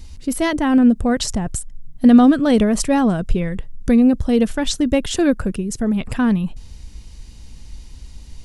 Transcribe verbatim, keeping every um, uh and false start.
She sat down on the porch steps, and a moment later Estrella appeared, bringing a plate of freshly baked sugar cookies from Aunt Connie.